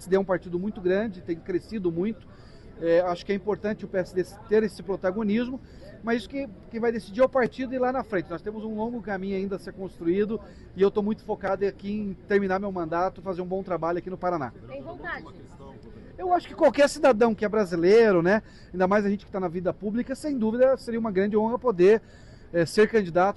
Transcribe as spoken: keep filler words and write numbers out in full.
P S D é um partido muito grande, tem crescido muito. É, acho que é importante o P S D ter esse protagonismo, mas isso que, que vai decidir é o partido e lá na frente. Nós temos um longo caminho ainda a ser construído e eu estou muito focado aqui em terminar meu mandato, fazer um bom trabalho aqui no Paraná. Tem vontade? Eu acho que qualquer cidadão que é brasileiro, né, ainda mais a gente que está na vida pública, sem dúvida seria uma grande honra poder é, ser candidato.